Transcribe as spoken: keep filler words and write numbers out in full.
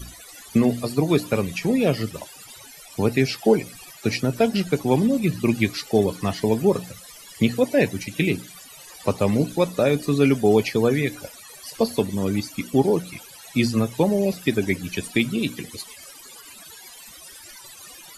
Ну, а с другой стороны, чего я ожидал? В этой школе, точно так же, как во многих других школах нашего города, не хватает учителей. Потому хватаются за любого человека, способного вести уроки и знакомого с педагогической деятельностью.